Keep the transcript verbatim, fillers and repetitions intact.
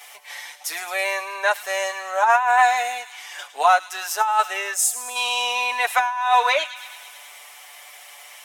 doing nothing right. What does all this mean if I wait